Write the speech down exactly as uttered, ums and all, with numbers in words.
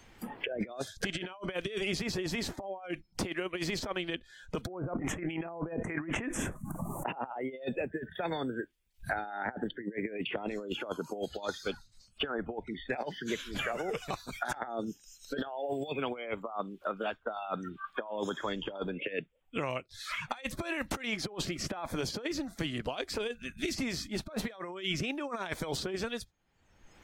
G'day, guys. Did you know about this? Is this is this follow Ted? Is this something that the boys up in Sydney know about Ted Richards? Uh, yeah, it's, it's sometimes it uh, happens pretty regularly training where he tries to ball blokes, but generally balks himself and gets in trouble. um, but no, I wasn't aware of um, of that um, dialogue between Job and Ted. Right. Uh, it's been a pretty exhausting start for the season for you, bloke. So this is, you're supposed to be able to ease into an A F L season. It's